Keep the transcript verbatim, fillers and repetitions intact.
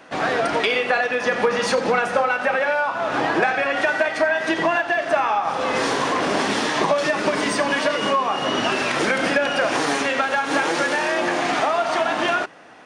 Il est à la deuxième position pour l'instant à l'intérieur. L'American Tech Challenge qui prend la tête. Première position déjà pour le pilote et Madame Larsenet.